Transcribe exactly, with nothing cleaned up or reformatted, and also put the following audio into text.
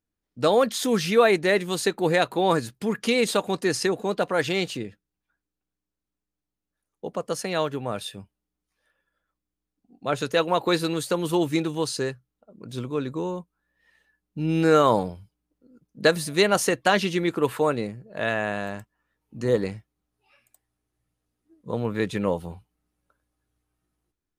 Da onde surgiu a ideia de você correr a Conrads? Por que isso aconteceu? Conta pra gente. Opa, tá sem áudio, Márcio. Márcio, tem alguma coisa, não estamos ouvindo você. Desligou, ligou? Não. Deve ver na setagem de microfone é, dele. Vamos ver de novo.